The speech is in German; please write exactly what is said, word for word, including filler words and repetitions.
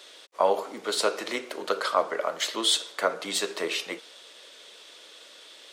Auch über Satellit oder Kabelanschluss kann diese Technik